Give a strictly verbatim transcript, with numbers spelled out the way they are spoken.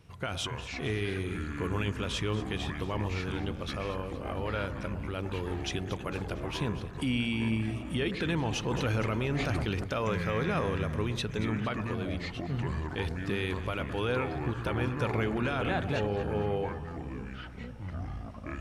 casos, eh, con una inflación que si tomamos desde el año pasado ahora estamos hablando de un ciento cuarenta por ciento. Y, y ahí tenemos otras herramientas que el Estado ha dejado de lado. La provincia tenía un banco de vinos este, para poder justamente regular o, o